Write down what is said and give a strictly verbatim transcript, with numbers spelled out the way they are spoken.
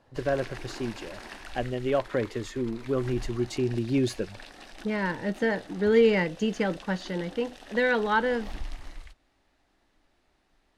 develop a procedure, and then the operators who will need to routinely use them? Yeah, it's a really uh, detailed question. I think there are a lot of